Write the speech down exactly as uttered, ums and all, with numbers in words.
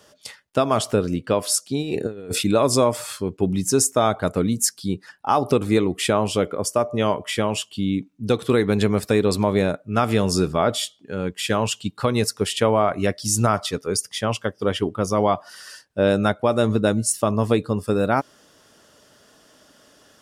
Tomasz Terlikowski, filozof, publicysta katolicki, autor wielu książek. Ostatnio książki, do której będziemy w tej rozmowie nawiązywać, książki Koniec Kościoła, jaki znacie. To jest książka, która się ukazała nakładem wydawnictwa Nowej Konfederacji.